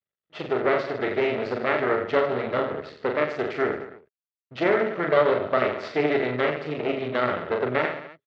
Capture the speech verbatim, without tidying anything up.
to the rest of the game is a matter of juggling numbers, but that's the truth. Jerry Purnell of Byte stated in nineteen eighty-nine that the match